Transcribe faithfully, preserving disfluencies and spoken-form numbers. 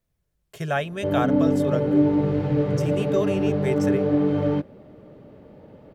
खिलाई में कार्पल सुरंग, चीनी टोर इनी पेचरे